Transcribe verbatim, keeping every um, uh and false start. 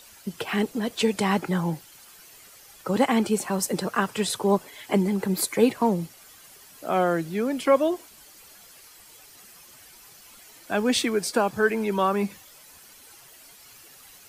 You can't let your dad know. Go to Auntie's house until after school and then come straight home. Are you in trouble? I wish he would stop hurting you, Mommy.